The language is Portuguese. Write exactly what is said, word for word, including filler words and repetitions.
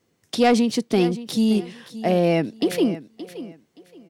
que a gente tem, que, a gente que, tem, que é, enfim, é, enfim, enfim,